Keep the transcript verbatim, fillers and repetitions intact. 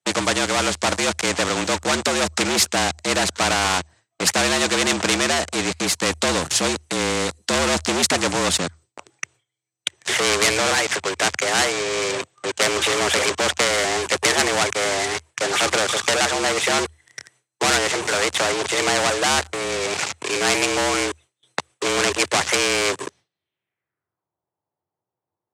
mi compañero que va a los partidos, que te preguntó cuánto de optimista eras para estar el año que viene en primera y dijiste todo, soy eh, todo lo optimista que puedo ser. Sí, viendo la dificultad que hay y, y que hay muchísimos equipos que, que piensan igual que, que nosotros. Es que en la segunda división, bueno, yo siempre lo he dicho, hay muchísima igualdad y, y no hay ningún, ningún equipo así